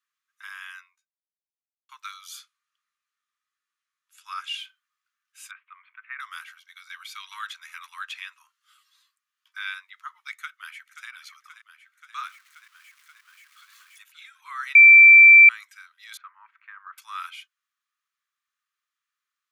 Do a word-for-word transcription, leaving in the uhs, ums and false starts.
and put those Flash Systems potato mashers because they were so large and they had a large handle. And you probably could mash your potatoes with them. But if you are in trying to use some off-camera flash,